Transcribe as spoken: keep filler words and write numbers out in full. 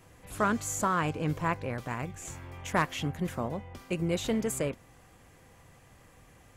front side impact airbags, traction control, ignition disable.